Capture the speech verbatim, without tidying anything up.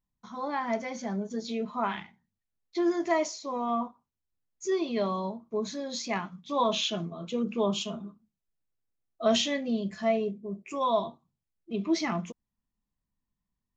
后来还在想着这句话，就是在说自由不是想做什么就做什么，而是你可以不做你不想做。